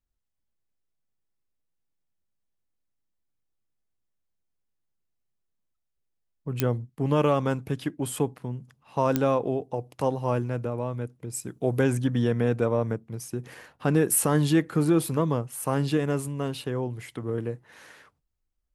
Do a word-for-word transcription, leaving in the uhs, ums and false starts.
Hocam buna rağmen peki Usopp'un hala o aptal haline devam etmesi, obez gibi yemeye devam etmesi. Hani Sanji'ye kızıyorsun ama Sanji en azından şey olmuştu böyle.